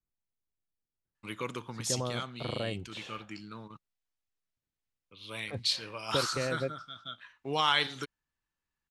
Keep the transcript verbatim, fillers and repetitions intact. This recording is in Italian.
Non ricordo Si come si chiama chiami, tu Ranch. ricordi il nome? Ranch, va. Perché ve- Wild.